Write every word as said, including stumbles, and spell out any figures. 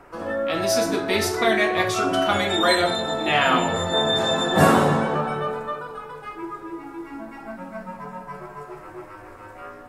And this is the bass clarinet excerpt coming right up now.